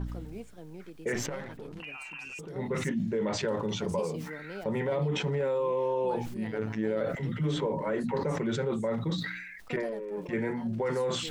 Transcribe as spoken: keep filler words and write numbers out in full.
Exacto, es un perfil demasiado conservador. A mí me da mucho miedo invertir, incluso hay portafolios en los bancos que tienen buenos